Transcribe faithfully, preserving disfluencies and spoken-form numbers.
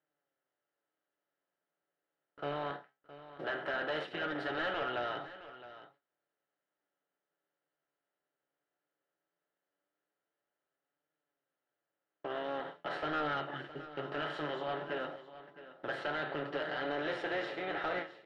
اه ده انت دايس فيها من زمان ولا؟ اه اصل انا كنت كنت نفس النظام كده، بس انا كنت انا لسه دايس فيه من حوالي